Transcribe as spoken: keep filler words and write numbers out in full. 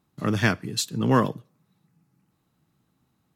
are the happiest in the world.